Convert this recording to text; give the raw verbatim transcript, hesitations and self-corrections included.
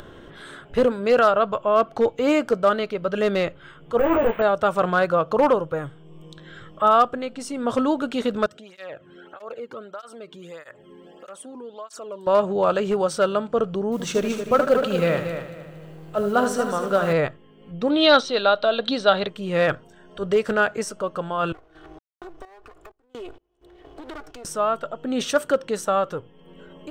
फिर मेरा रब आपको एक दाने के बदले में करोड़ों रुपए अता फरमाएगा, करोड़ों रुपए। आपने किसी मखलूक की खिदमत की है और एक अंदाज में की है, रसूलुल्लाह सल्लल्लाहु अलैहि वसल्लम पर दुरूद शरीफ पढ़कर की है, अल्लाह से मांगा है, दुनिया से लाताल्लुकी जाहिर की है, तो देखना इसका कमाल अपनी कुदरत के साथ, अपनी शफकत के साथ